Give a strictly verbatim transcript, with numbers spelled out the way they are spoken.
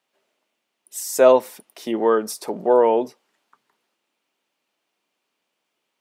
self keywords to world.